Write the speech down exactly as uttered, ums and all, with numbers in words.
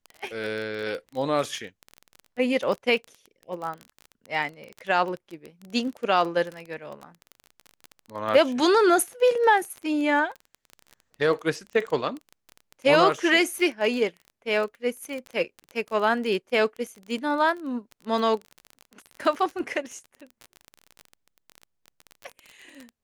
Ee, monarşi. Hayır, o tek olan, yani krallık gibi. Din kurallarına göre olan. Ya Monarşi. bunu nasıl bilmezsin ya? Teokrasi tek olan. Monarşi. Teokrasi, hayır. Teokrasi tek, tek olan değil. Teokrasi din olan, mono kafamı karıştırdım.